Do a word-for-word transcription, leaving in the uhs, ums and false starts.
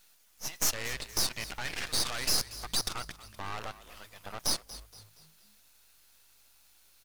Sie zählt zu den einflussreichsten abstrakten Malern ihrer Generation.